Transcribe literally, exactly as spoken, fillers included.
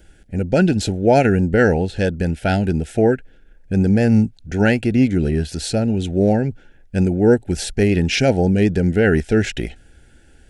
An abundance of water in barrels had been found in the fort, and the men drank it eagerly as the sun was warm, and the work with spade and shovel made them very thirsty.